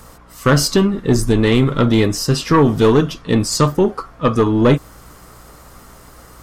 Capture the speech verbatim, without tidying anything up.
Freston is the name of the ancestral village in Suffolk of the Lake